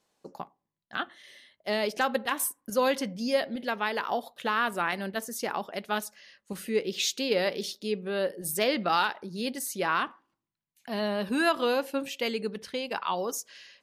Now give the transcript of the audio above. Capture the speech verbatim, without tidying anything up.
bekommen. Ja? Äh, ich glaube, das sollte dir mittlerweile auch klar sein. Und das ist ja auch etwas, wofür ich stehe. Ich gebe selber jedes Jahr äh, höhere fünfstellige Beträge aus